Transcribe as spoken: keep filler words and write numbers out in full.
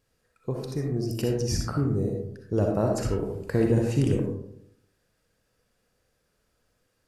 Ofte muzikadis kune la patro kaj la filo.